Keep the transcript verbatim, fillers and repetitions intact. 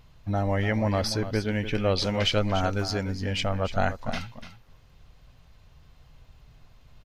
راهنمایی مناسب بدون که لازم باشد محل زندگیشان را ترک کنند.